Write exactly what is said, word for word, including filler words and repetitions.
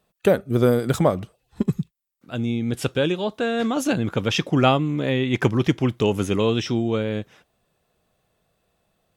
כן, וזה נחמד. אני מצפה לראות uh, מה זה, אני מקווה שכולם uh, יקבלו טיפול טוב, וזה לא איזשהו... Uh,